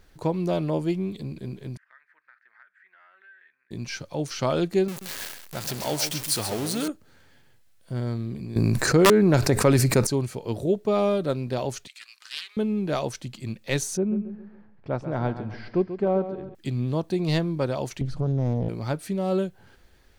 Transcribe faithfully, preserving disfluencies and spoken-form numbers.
kommen da Norwegen in, in, in Frankfurt nach dem Halbfinale, in, auf Schalke nach dem Aufstieg zu Hause, ähm, in Köln nach der Qualifikation für Europa, dann der Aufstieg in Bremen, der Aufstieg in Essen, Klassenerhalt in Stuttgart, in Nottingham bei der Aufstiegsrunde im Halbfinale.